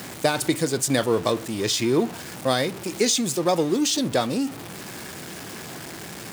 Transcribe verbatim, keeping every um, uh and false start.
That's because it's never about the issue, right? The issue's the revolution, dummy.